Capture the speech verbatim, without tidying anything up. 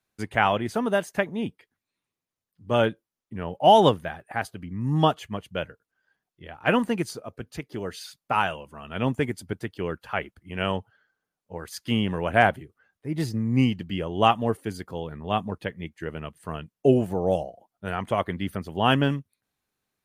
physicality. Some of that's technique. But, you know, all of that has to be much, much better. Yeah, I don't think it's a particular style of run. I don't think it's a particular type, you know, or scheme or what have you. They just need to be a lot more physical and a lot more technique driven up front overall. And I'm talking defensive linemen,